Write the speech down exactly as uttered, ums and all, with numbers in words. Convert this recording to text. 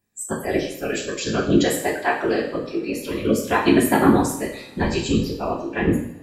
Spacery historyczno-przyrodnicze, spektakle po drugiej stronie lustra i wystawa Mosty na dziedzińcu Pałacu Branieckiego.